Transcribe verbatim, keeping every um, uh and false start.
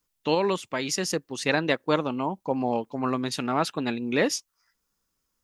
todos los países se pusieran de acuerdo, ¿no? Como, como lo mencionabas con el inglés,